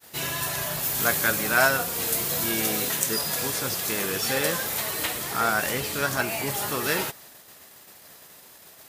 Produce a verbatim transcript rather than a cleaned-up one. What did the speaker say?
la calidad y de pupusas que desee. Ah, esto es al gusto de